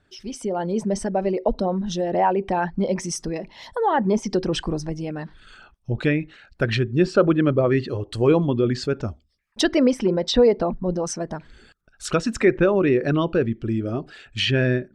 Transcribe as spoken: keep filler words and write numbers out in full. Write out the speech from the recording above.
V vysielaní sme sa bavili o tom, že realita neexistuje. No a dnes si to trošku rozvedieme. OK, takže dnes sa budeme baviť o tvojom modeli sveta. Čo ty myslíme, čo je to model sveta? Z klasickej teórie en el pé vyplýva, že